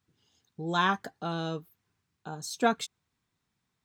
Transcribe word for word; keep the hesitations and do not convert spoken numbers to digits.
lack of uh, structure.